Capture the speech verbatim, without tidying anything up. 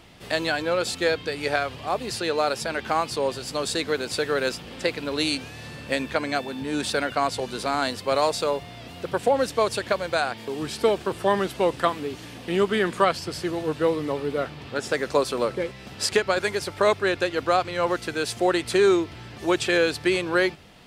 And yeah, I noticed, Skip, that you have obviously a lot of center consoles. It's no secret that Cigarette has taken the lead in coming up with new center console designs, but also the performance boats are coming back. We're still a performance boat company, and you'll be impressed to see what we're building over there. Let's take a closer look. Okay. Skip, I think it's appropriate that you brought me over to this forty-two, which is being rigged